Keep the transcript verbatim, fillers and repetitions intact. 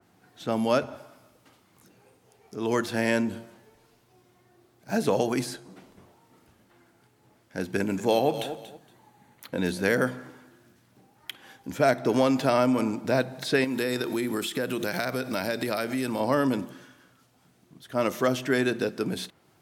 somewhat. The Lord's hand, as always, has been involved and is there. In fact, the one time when that same day that we were scheduled to have it and I had the I V in my arm and was kind of frustrated that the mistake